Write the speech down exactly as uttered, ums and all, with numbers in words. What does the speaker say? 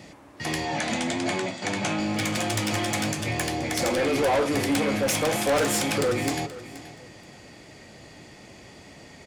Se ao menos o áudio e o vídeo não estivesse tão fora de sincronia.